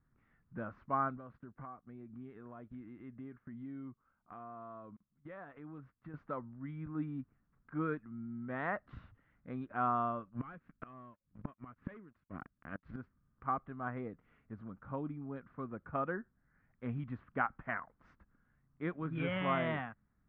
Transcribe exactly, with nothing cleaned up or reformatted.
the spine buster popped me again, like it, it did for you. Um, yeah, it was just a really good match. And uh, my uh, but my favorite spot, that just popped in my head, is when Cody went for the cutter and he just got pounced. It was yeah. just like,